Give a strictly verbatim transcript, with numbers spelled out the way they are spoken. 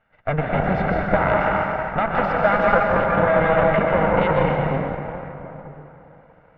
And it gets us fast, not just faster for people in